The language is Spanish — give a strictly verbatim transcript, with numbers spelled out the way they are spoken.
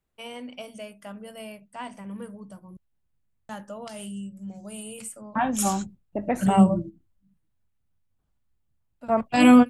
En el de cambio de carta, no me gusta cuando está todo ahí, mover eso. Ay, no, qué pesado. horrible. Pa- Pero